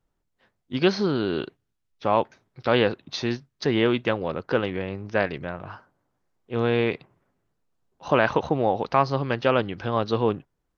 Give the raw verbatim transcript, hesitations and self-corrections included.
一个是主要主要也其实这也有一点我的个人原因在里面了，因为后来后后面我当时后面交了女朋友之后，